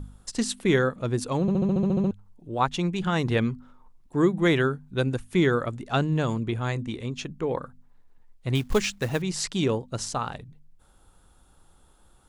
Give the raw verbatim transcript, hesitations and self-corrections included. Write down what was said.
His fear of his own watching behind him grew greater than the fear of the unknown behind the ancient door, and he pushed the heavy skeel aside.